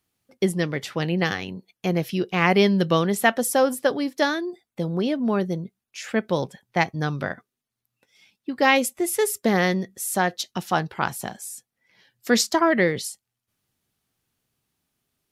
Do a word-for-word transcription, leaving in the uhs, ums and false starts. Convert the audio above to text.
is number twenty-nine. And if you add in the bonus episodes that we've done, then we have more than tripled that number. You guys, this has been such a fun process. For starters,